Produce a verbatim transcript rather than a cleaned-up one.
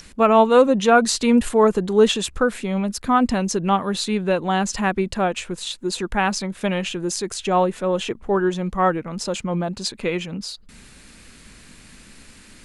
But although the jug steamed forth a delicious perfume, its contents had not received that last happy touch which the surpassing finish of the six Jolly Fellowship porters imparted on such momentous occasions.